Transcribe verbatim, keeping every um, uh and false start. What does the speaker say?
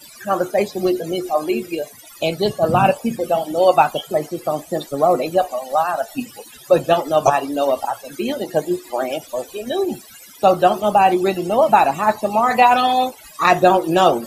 conversation with the Miss Olivia, and just a lot of people don't know about the place. It's on Simpson Road. They help a lot of people, but don't nobody know about the building because it's brand fucking new. So don't nobody really know about it. How Shamar got on, I don't know.